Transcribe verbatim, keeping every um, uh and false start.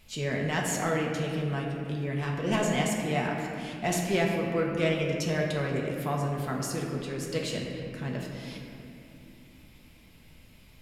year, and that's already taken like a year and a half, but it has an S P F. S P F, we're getting into territory that it falls under pharmaceutical jurisdiction, kind of.